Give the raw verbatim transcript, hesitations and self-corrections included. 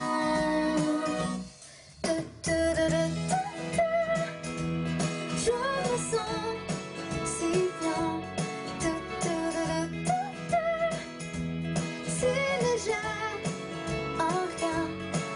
Je me sens si bien, si légère.